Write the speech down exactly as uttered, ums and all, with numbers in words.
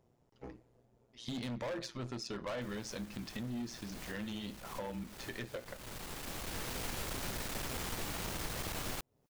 He embarks with the survivors and continues his journey home to Ithaca.